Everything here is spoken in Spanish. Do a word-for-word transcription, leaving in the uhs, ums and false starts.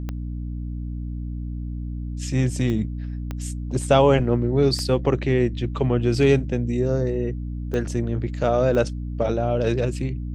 Sí, sí, es- está bueno, a mí me gustó porque yo, como yo soy entendido de, del significado de las palabras y así.